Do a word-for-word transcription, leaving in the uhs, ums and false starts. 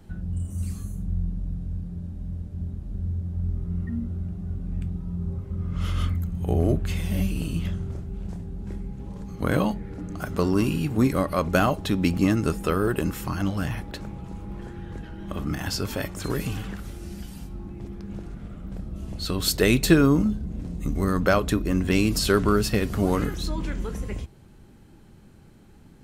Okay. Well, I believe we are about to begin the third and final act of Mass Effect three. So stay tuned. We're about to invade Cerberus headquarters.